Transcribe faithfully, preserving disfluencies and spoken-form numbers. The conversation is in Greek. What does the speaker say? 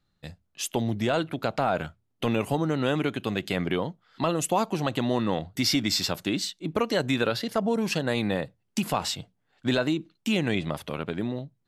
στο Μουντιάλ του Κατάρ τον ερχόμενο Νοέμβριο και τον Δεκέμβριο, μάλλον στο άκουσμα και μόνο της είδησης αυτής, η πρώτη αντίδραση θα μπορούσε να είναι τι φάση. Δηλαδή, τι εννοείς με αυτό, ρε παιδί μου?